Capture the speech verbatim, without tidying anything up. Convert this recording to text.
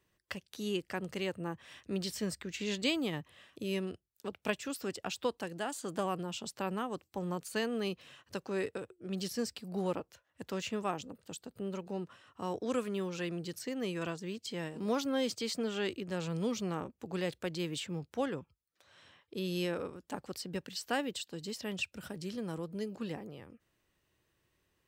какие конкретно медицинские учреждения, и вот прочувствовать, а что тогда создала наша страна, вот полноценный такой медицинский город. Это очень важно, потому что это на другом уровне уже и медицины, ее развития. Можно, естественно же, и даже нужно погулять по Девичьему полю и так вот себе представить, что здесь раньше проходили народные гуляния.